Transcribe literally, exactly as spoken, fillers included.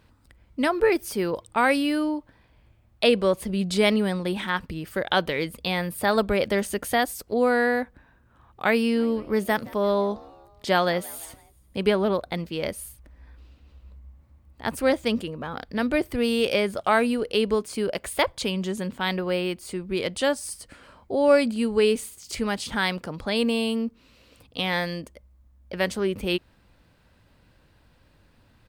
Number two, are you able to be genuinely happy for others and celebrate their success, or are you resentful, jealous, maybe a little envious? That's worth thinking about. Number three is, are you able to accept changes and find a way to readjust, or do you waste too much time complaining and eventually take